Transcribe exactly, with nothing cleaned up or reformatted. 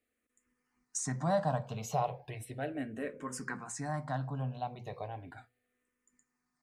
Se puede caracterizar principalmente por su capacidad de cálculo en el ámbito económico.